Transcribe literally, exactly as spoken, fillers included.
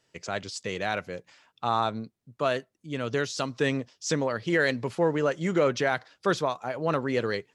I just stayed out of it. Um, but, you know, there's something similar here. And before we let you go, Jack, first of all, I want to reiterate,